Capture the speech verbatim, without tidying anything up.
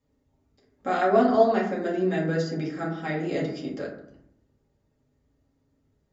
But I want all my family members to become highly educated